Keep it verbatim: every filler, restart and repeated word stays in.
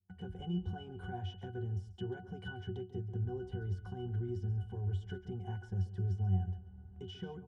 of any plane crash evidence directly contradicted the military's claimed reason for restricting access to his land. It showed